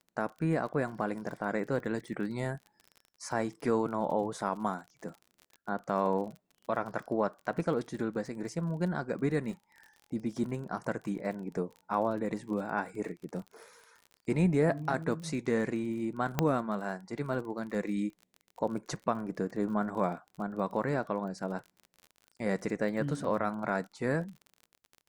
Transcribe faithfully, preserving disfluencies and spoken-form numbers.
Tapi aku yang paling tertarik itu adalah judulnya Saikyo no Osama gitu. Atau orang terkuat. Tapi kalau judul bahasa Inggrisnya mungkin agak beda nih. The Beginning After the End gitu. Awal dari sebuah akhir gitu. Ini dia adopsi dari manhwa malahan. Jadi malah bukan dari komik Jepang gitu, dari manhwa. Manhwa Korea kalau nggak salah. Ya ceritanya tuh seorang raja